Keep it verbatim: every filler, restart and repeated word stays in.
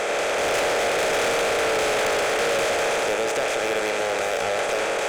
There is definitely going to be more, mate, I reckon.